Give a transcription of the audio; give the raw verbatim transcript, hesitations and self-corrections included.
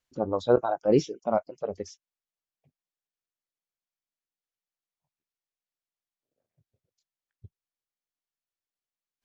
انتر لو سيطر على باريس انتر انتر هتكسب.